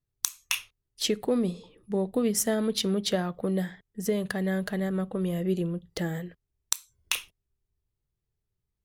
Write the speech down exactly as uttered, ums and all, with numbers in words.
Kikumi bw'okubisaamu kimu kyakuna zenkanankana amakumi abiri mu ttaano.